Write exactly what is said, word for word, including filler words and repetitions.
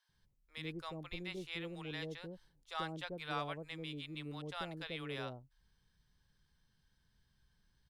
मेरी कंपनी दे शेयर मुल्लै च चानचक्क गिरावट ने मिगी निम्मो-झान करी ओड़ेआ।